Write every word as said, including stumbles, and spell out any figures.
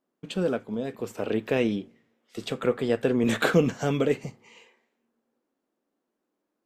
Mucho de la comida de Costa Rica y de hecho creo que ya terminé con hambre.